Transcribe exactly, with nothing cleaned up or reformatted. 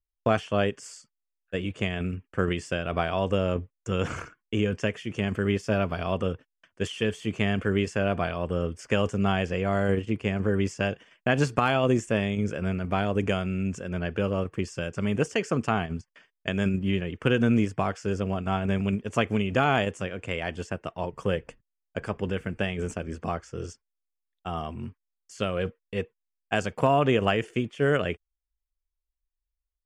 flashlights that you can per reset. I buy all the the EOTechs you can per reset. I buy all the the shifts you can per reset. I buy all the skeletonized A Rs you can per reset. And I just buy all these things, and then I buy all the guns, and then I build all the presets. I mean, this takes some time. And then, you know, you put it in these boxes and whatnot. And then when it's like when you die, it's like, okay, I just have to alt click a couple different things inside these boxes. Um, so it, it, as a quality of life feature, like